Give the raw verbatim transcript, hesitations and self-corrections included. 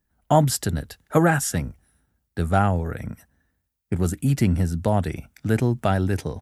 obstinate, harassing, devouring. It was eating his body, little by little.